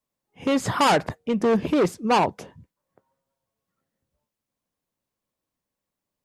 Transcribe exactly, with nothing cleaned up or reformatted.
His heart into his mouth.